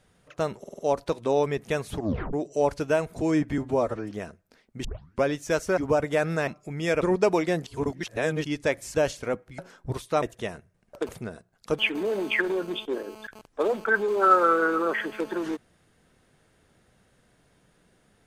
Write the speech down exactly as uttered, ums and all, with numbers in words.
ortiq davom etgan suruv ortidan qo'yib yuborilgan. Politsiyasi yuborgandan Umerovda bo'lgan guruhdan yetakchilashtirib Rustam aytgan. Почему ничего не объясняют? Потом прибыло наши сотрудники.